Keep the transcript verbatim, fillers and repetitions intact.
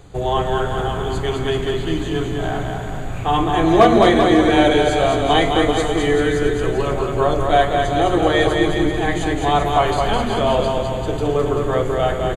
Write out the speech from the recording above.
Long arc is going to make a huge impact. Um, and one way to do that is uh, microspheres that deliver growth factors. Another way is we can actually modify stem cells to deliver growth factors.